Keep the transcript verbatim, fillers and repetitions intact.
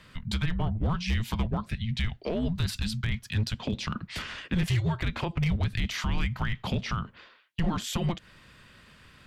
Do they reward you for the work that you do? All of this is baked into culture. And if you work at a company with a truly great culture, you are so much